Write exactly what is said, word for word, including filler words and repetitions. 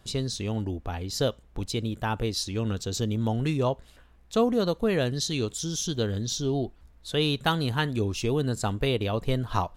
先使用乳白色，不建议搭配使用的则是柠檬绿哦。周六的贵人是有知识的人事物，所以当你和有学问的长辈聊天好，